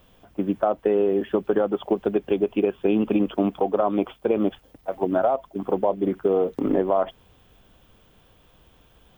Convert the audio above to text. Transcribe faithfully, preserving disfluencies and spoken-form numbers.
activitate și o perioadă scurtă de pregătire să intri într-un program extrem, extrem aglomerat, cum probabil că ne va aștepta